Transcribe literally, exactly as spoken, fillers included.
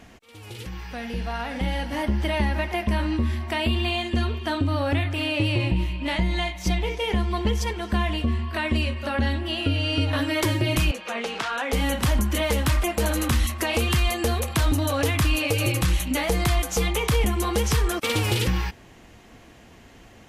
பழிவாழ பத்ரவட்டகம் கையிலேந்தும் தம்போரட்டே நல்ல செடி திரும்பும் சென்னு காளி களி தொடங்கி அங்கனகரே பழிவாழ பத்ரவட்டகம் கையிலேந்தும் தம்போரட்டே நல்ல செடி திரும்பும் சென்னு